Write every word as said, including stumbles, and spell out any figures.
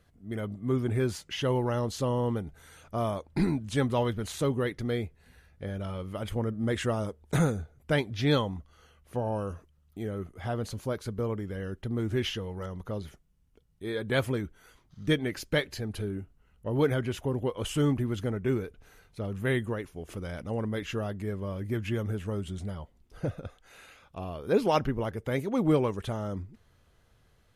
you know, moving his show around some. And uh, Jim's always been so great to me. And uh, I just want to make sure I thank Jim for, you know, having some flexibility there to move his show around, because I definitely didn't expect him to, or wouldn't have just quote unquote assumed he was going to do it. So I was very grateful for that. And I want to make sure I give uh, give Jim his roses now. uh, there's a lot of people I could thank, and we will over time.